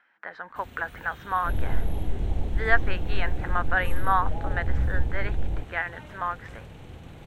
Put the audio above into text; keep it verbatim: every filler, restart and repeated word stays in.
som kopplas till hans mage. Via P G kan man föra in mat och medicin direkt till Garanets magsäck.